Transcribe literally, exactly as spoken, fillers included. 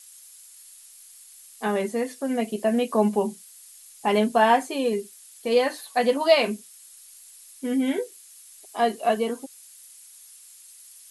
A veces, pues, me quitan mi compu. Salen fácil. Si ayer ayer jugué. Ujú. A ayer ju